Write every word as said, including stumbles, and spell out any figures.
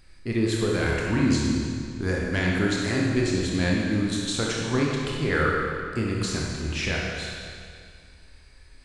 It is for that reason that bankers and businessmen use such great care in accepting checks.